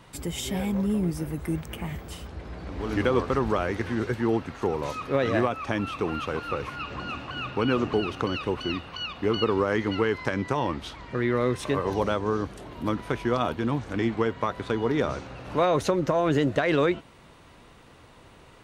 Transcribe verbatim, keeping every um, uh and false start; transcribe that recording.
To share news of a good catch. You'd have a bit of rag if you if you hold the trawl up. Oh, yeah. You had ten stones out of fish. When the other boat was coming close to you, you have a bit of rag and wave ten times. Or your old skin. Or whatever amount of fish you had, you know, and he'd wave back and say what he had. Well, sometimes in daylight,